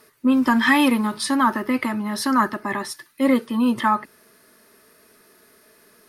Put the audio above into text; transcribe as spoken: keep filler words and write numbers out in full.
Mind on häirinud sõnade tegemine sõnade pärast, eriti nii traagiliste.